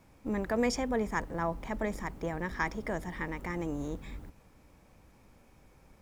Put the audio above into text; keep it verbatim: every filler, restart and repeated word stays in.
มันก็ไม่ใช่บริษัทเราแค่บริษัทเดียวนะคะที่เกิดสถานการณ์อย่างนี้